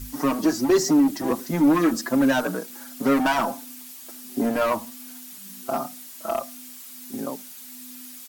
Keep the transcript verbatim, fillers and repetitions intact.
from just listening to a few words coming out of it, their mouth. You know, uh, uh, you know,